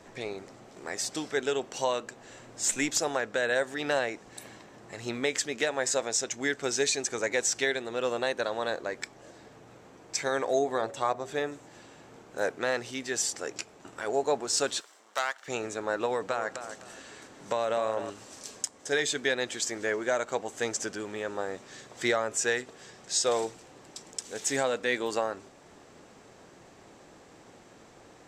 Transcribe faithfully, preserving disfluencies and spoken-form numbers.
pain. My stupid little pug sleeps on my bed every night, and he makes me get myself in such weird positions because I get scared in the middle of the night that I want to like turn over on top of him. That man, he just like, I woke up with such back pains in my lower back. But um, today should be an interesting day. We got a couple things to do, me and my fiance. So let's see how the day goes on.